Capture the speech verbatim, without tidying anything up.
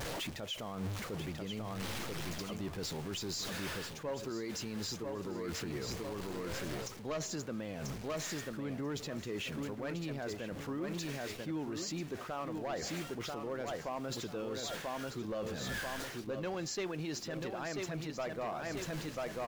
she touched on toward the beginning, on, toward the beginning of the epistle, verses of the epistle, twelve through eighteen. This is the word of the Lord for you. This is the word of the Lord for you. Blessed is the man, blessed is the who man, endures temptation. Who for when he has been approved, he, has been he will approved, receive the crown of life, the which crown the Lord has promised to those who love him. Let no one say when he is tempted, I am tempted by God. I am tempted by God.